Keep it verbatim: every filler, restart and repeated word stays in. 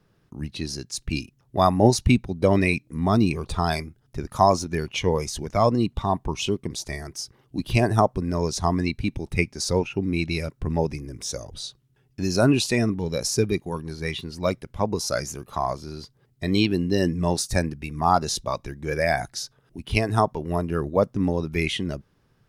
reaches its peak. While most people donate money or time to the cause of their choice without any pomp or circumstance, we can't help but notice how many people take to social media promoting themselves. It is understandable that civic organizations like to publicize their causes, and even then most tend to be modest about their good acts. We can't help but wonder what the motivation of